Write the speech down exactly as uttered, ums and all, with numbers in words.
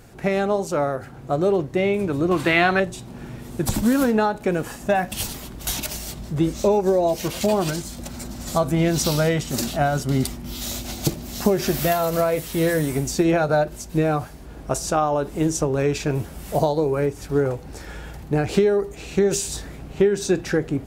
Panels are a little dinged, a little damaged. It's really not going to affect the overall performance of the insulation. As we push it down right here, you can see how that's now a solid insulation all the way through. Now here, here's, here's the tricky